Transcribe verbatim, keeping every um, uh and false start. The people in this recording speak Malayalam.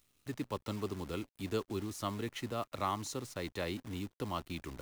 രണ്ടായിരത്തി പത്തൊമ്പത് മുതൽ ഇത് ഒരു സംരക്ഷിത റാംസർ സൈറ്റായി നിയുക്തമാക്കിയിട്ടുണ്ട്.